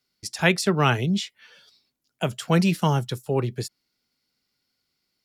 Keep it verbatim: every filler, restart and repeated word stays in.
takes a range of twenty-five to forty percent